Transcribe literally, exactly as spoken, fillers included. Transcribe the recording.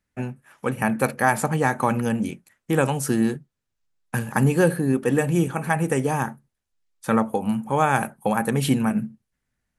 บริหารจัดการทรัพยากรเงินอีกที่เราต้องซื้อเอออันนี้ก็คือเป็นเรื่องที่ค่อนข้างที่จะยากสำหรับผมเพราะว่าผมอาจจะไม่ชินมัน